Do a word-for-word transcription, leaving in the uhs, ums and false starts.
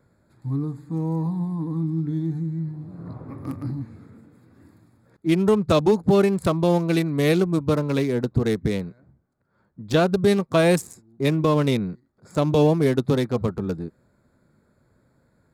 இன்றும் தபூக் போரின் சம்பவங்களின் மேலும் விபரங்களை எடுத்துரைப்பேன். ஜத் பின் கைஸ் என்பவனின் சம்பவம் எடுத்துரைக்கப்பட்டுள்ளது.